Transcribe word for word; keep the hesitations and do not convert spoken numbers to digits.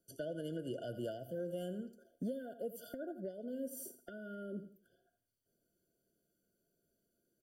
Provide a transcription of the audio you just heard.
spell the name of the uh, the author again? Yeah, it's Heart of Wellness. Um,